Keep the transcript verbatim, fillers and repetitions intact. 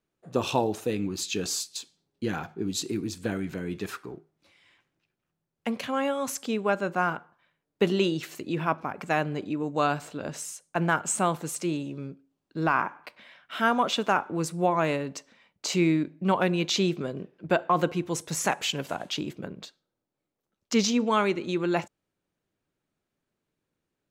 the whole thing was just, yeah, it was, it was very, very difficult. And can I ask you whether that belief that you had back then that you were worthless and that self-esteem lack, how much of that was wired to not only achievement, but other people's perception of that achievement? Did you worry that you were let